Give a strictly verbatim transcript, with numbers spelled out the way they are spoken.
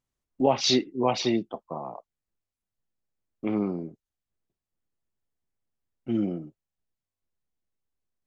和紙、和紙とか、うん、うん。